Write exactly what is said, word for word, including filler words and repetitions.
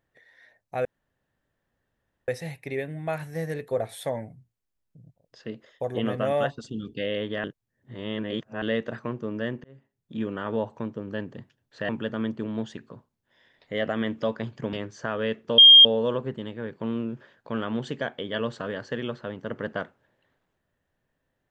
A veces escriben más desde el corazón, Sí, por lo y no tanto menos, eso, sino que ella eh, necesita letras contundentes y una voz contundente. O sea, completamente un músico. Ella también toca instrumentos, sabe to- todo lo que tiene que ver con, con la música, ella lo sabe hacer y lo sabe interpretar.